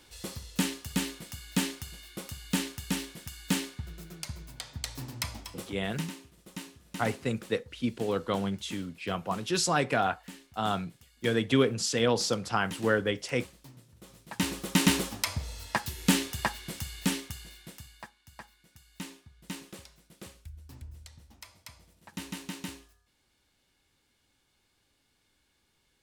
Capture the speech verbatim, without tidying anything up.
Again, I think that people are going to jump on it. Just like, uh, um, you know, they do it in sales sometimes where they take.